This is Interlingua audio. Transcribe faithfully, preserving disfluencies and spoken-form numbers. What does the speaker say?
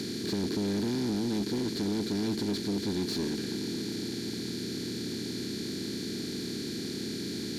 Temporare non importa loca altros punto dicere.